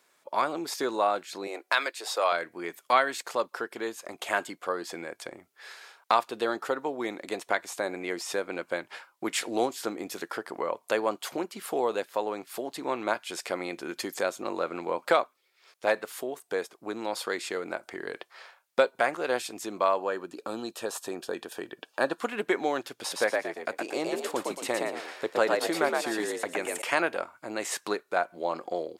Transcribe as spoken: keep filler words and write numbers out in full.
Ireland was still largely an amateur side with Irish club cricketers and county pros in their team. After their incredible win against Pakistan in the oh seven event, which launched them into the cricket world, they won twenty-four of their following forty-one matches coming into the two thousand eleven World Cup. They had the fourth best win-loss ratio in that period. But Bangladesh and Zimbabwe were the only test teams they defeated. And to put it a bit more into perspective, perspective at the at end, end of twenty ten, they played, they played a two-match series against Canada, and they split that one all.